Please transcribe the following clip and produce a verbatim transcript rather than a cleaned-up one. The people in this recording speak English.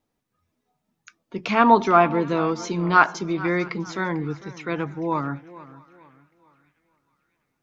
The camel-driver, though, seemed not to be very concerned with the threat of war.